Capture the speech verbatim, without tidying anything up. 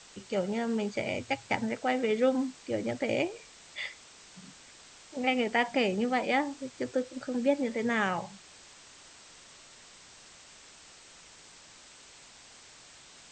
kiểu như mình sẽ chắc chắn sẽ quay về room kiểu như thế. Nghe người ta kể như vậy á, chứ tôi cũng không biết như thế nào.